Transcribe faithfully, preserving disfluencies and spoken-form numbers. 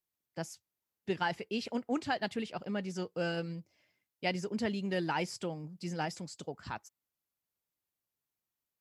das begreife ich. Und, und halt natürlich auch immer diese, ähm, ja, diese unterliegende Leistung, diesen Leistungsdruck hat.